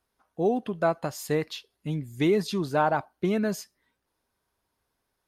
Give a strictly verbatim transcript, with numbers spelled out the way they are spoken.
outro dataset em vez de usar apenas